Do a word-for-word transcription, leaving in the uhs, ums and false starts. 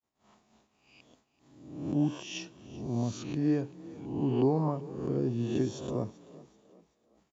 путч в москве у дома правительства